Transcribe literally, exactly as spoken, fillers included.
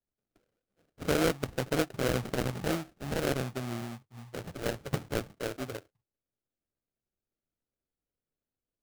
شاید به خاطر تاریخ‌ها ما در اینجا می‌بینیم و به خاطر دستکاری دست